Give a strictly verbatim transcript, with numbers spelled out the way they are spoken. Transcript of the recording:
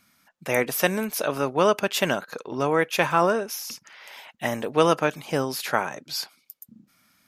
They are descendants of the Willapa Chinook, Lower Chehalis, and Willapa Hills tribes.